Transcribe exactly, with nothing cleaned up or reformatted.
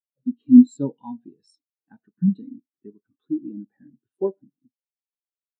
became so obvious after printing, they were completely unapparent before printing.